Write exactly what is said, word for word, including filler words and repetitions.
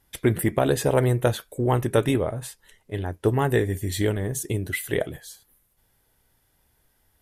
Las principales herramientas cuantitativas en la toma de decisiones industriales.